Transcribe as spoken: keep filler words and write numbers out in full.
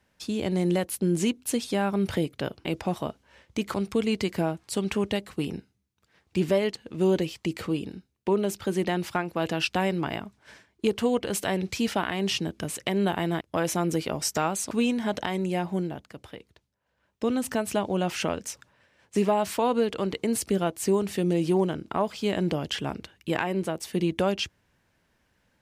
die in den letzten siebzig Jahren prägte, Epoche, die Grundpolitiker zum Tod der Queen. Die Welt würdigt die Queen. Bundespräsident Frank-Walter Steinmeier. Ihr Tod ist ein tiefer Einschnitt, das Ende einer, äußern sich auch Stars. Queen hat ein Jahrhundert geprägt. Bundeskanzler Olaf Scholz. Sie war Vorbild und Inspiration für Millionen, auch hier in Deutschland. Ihr Einsatz für die Deutsch